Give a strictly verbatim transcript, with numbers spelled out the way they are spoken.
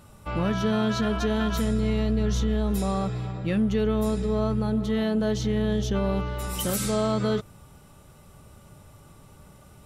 Waja shaja chani nirshima yumjiro dwa namchen da shin sho shasba da